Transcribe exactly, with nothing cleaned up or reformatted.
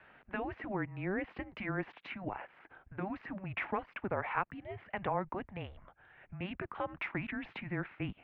those who are nearest and dearest to us, those whom we trust with our happiness and our good name, may become traitors to their faith,